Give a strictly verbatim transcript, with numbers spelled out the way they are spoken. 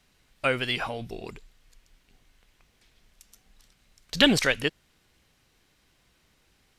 over the whole board. To demonstrate this,